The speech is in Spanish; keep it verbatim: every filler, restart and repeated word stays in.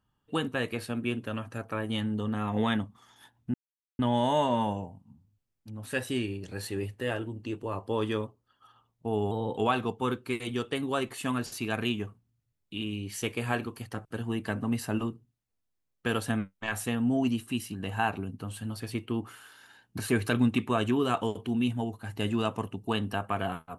cuenta de que ese ambiente no está trayendo nada bueno. No, no sé si recibiste algún tipo de apoyo o, o algo, porque yo tengo adicción al cigarrillo y sé que es algo que está perjudicando mi salud, pero se me hace muy difícil dejarlo. Entonces no sé si tú recibiste algún tipo de ayuda o tú mismo buscaste ayuda por tu cuenta para,